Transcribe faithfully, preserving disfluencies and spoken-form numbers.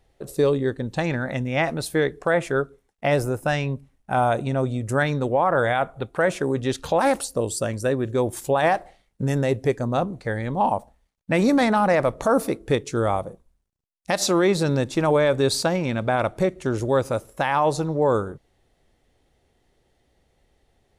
fill your container, and the atmospheric pressure, as the thing, uh, you know, you drain the water out, the pressure would just collapse those things. They would go flat, and then they'd pick them up and carry them off. Now, you may not have a perfect picture of it. That's the reason that, you know, we have this saying about a picture's worth a thousand words.